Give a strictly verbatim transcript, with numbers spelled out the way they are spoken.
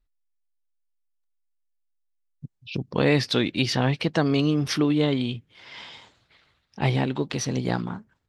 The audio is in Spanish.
Por supuesto. Y, y sabes que también influye allí. Hay algo que se le llama